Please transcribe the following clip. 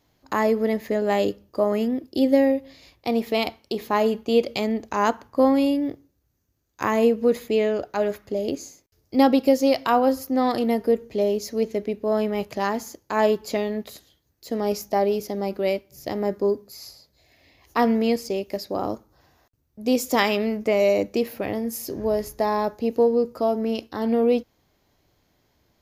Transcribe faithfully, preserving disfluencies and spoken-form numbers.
I wouldn't feel like going either. And if I, if I did end up going, I would feel out of place. No, because I was not in a good place with the people in my class. I turned to my studies and my grades and my books and music as well. This time the difference was that people would call me unoriginal.